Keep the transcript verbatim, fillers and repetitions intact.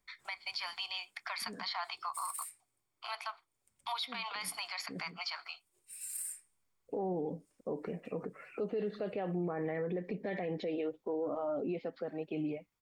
मैं इतनी जल्दी नहीं कर सकता शादी को, मतलब मुझ पे इन्वेस्ट नहीं कर सकता इतनी जल्दी। ओह ओके ओके, तो फिर उसका क्या मानना है, मतलब कितना टाइम चाहिए उसको आ, ये सब करने के लिए?